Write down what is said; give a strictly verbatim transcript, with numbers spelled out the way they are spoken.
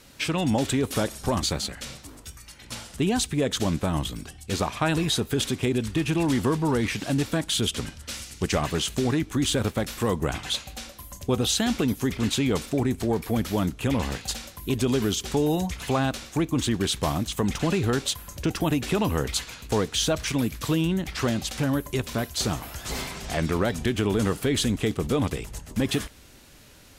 Multi-effect processor. The S P X one thousand is a highly sophisticated digital reverberation and effect system which offers forty preset effect programs. With a sampling frequency of forty-four point one kilohertz, it delivers full, flat frequency response from twenty hertz to twenty kilohertz for exceptionally clean, transparent effect sound. And direct digital interfacing capability makes it